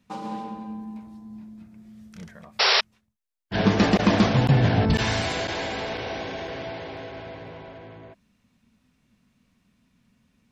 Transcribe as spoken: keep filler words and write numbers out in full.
You can turn off.